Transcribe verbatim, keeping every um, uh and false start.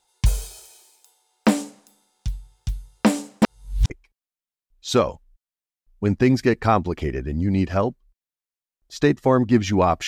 So, when things get complicated and you need help, State Farm gives you options.